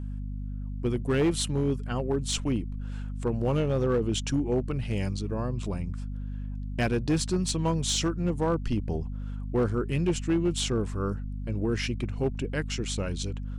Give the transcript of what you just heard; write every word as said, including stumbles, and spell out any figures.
With a grave, smooth outward sweep from one another of his two open hands at arm's length, at a distance among certain of our people, where her industry would serve her, and where she could hope to exercise it